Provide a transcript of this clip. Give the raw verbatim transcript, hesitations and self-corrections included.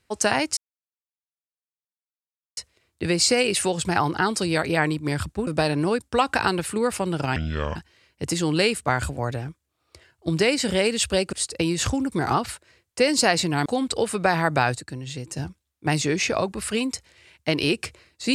altijd. De wc is volgens mij al een aantal jaar, jaar niet meer gepoetst. Bijna nooit plakken aan de vloer van de ranja. Ja. Het is onleefbaar geworden. Om deze reden spreken we en je schoenen meer af, tenzij ze naar komt of we bij haar buiten kunnen zitten. Mijn zusje, ook bevriend, en ik zien